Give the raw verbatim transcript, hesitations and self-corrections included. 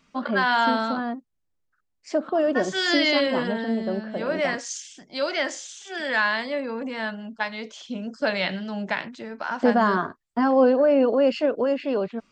不很心酸，是会有点心酸感，还是那种可怜感？有点释，有点释然，又有点感觉挺可怜的那种感觉吧。反正，对吧？哎，我我也我也是我也是有这种。